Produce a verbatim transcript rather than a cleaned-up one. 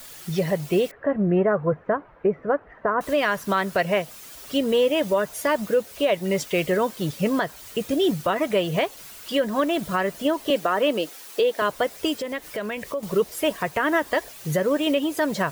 यह देखकर मेरा गुस्सा इस वक्त सातवें आसमान पर है कि मेरे व्हाट्सएप ग्रुप के एडमिनिस्ट्रेटरों की हिम्मत इतनी बढ़ गई है कि उन्होंने भारतीयों के बारे में एक आपत्तिजनक कमेंट को ग्रुप से हटाना तक जरूरी नहीं समझा।